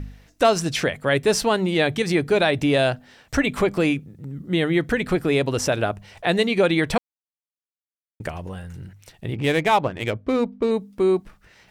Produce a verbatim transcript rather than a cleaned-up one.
does the trick, right? This one, you know, gives you a good idea pretty quickly. You know, you're pretty quickly able to set it up. And then you go to your token goblin and you can get a goblin. And you go boop, boop, boop.